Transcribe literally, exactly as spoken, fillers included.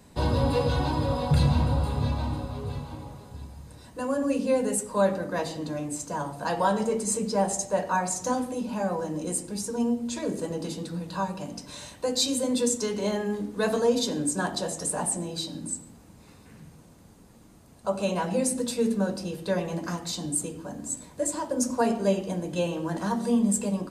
Now, when we hear this chord progression during stealth, I wanted it to suggest that our stealthy heroine is pursuing truth in addition to her target, that she's interested in revelations, not just assassinations. Okay, now here's the truth motif during an action sequence. This happens quite late in the game when Aveline is getting